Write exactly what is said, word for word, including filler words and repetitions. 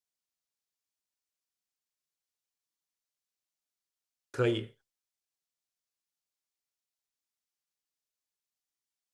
可以。